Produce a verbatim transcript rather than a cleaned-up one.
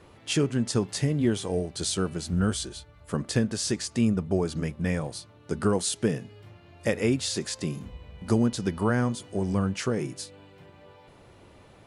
children till ten years old to serve as nurses. From ten to sixteen, the boys make nails, the girls spin. At age sixteen, go into the grounds or learn trades.